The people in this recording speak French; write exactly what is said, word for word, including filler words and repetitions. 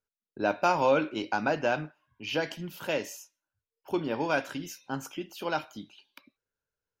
La parole est à Madame Jacqueline Fraysse, première oratrice inscrite sur l'article.